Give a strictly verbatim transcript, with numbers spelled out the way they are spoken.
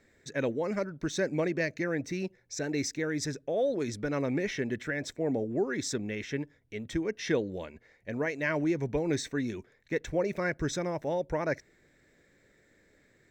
At a one hundred percent money-back guarantee, Sunday Scaries has always been on a mission to transform a worrisome nation into a chill one. And right now, we have a bonus for you. Get twenty-five percent off all products.